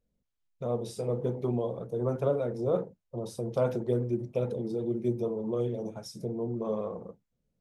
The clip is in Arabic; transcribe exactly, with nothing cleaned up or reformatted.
لا بس انا بجد هما تقريبا ثلاث اجزاء، انا استمتعت بجد بالثلاث اجزاء دول جدا والله، يعني حسيت ان هم